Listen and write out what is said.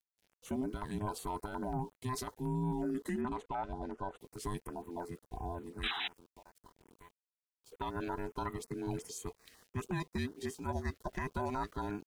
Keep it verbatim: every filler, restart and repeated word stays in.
Suuntahinnassa on ollut kesäkuun kymmenes päivä vuonna kaksituhattaseitsemän vuosittain. Sitä on jälleen tarkasti muistissa. Jos miettii, siis no, okei, okay, tuohon aikaan